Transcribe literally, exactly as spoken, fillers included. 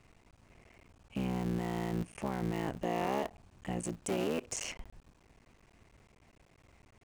and then format that as a date.